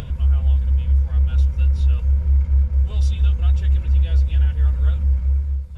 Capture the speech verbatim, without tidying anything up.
I don't know how long it'll be before I mess with it, so we'll see though, but I'll check in with you guys again out here on the road.